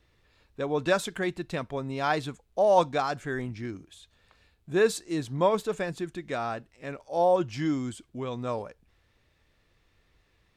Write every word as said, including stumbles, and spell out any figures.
that will desecrate the temple in the eyes of all God-fearing Jews. This is most offensive to God, and all Jews will know it.